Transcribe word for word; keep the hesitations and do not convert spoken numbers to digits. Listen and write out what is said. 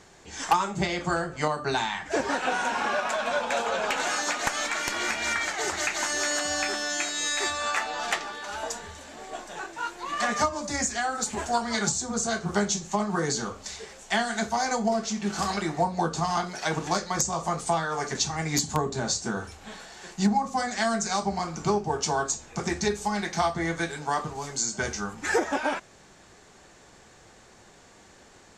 On paper, you're black. And a couple of days, Aaron is performing at a suicide prevention fundraiser. Aaron, if I had to watch you do comedy one more time, I would light myself on fire like a Chinese protester. You won't find Aaron's album on the Billboard charts, but they did find a copy of it in Robin Williams' bedroom.